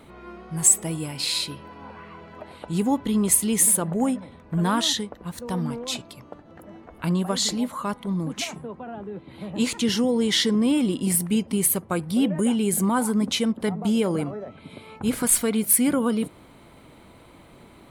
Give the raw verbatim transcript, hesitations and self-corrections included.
настоящий. Его принесли с собой наши автоматчики. Они вошли в хату ночью. Их тяжелые шинели и сбитые сапоги были измазаны чем-то белым и фосфорицировали